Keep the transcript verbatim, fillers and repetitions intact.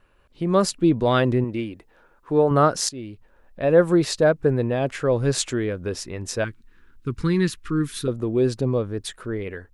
He must be blind indeed, who will not see, at every step in the natural history of this insect, the plainest proofs of the wisdom of its Creator.